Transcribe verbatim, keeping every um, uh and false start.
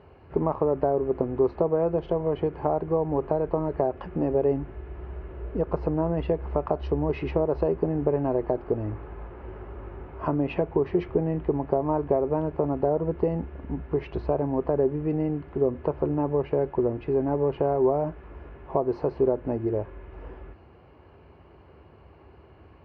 که من خدا دور بدم. دوستا باید داشته باشید هرگاه موترتان را که عقب میبرین یک قسم نمیشه که فقط شما شیشه را سعی کنین برین حرکت کنین. همیشه کوشش کنین که مکمل گردنتان دور بتین، پشت سر موتر ببینین کدام طفل نباشه، کدام چیز نباشه و حادثه صورت نگیره.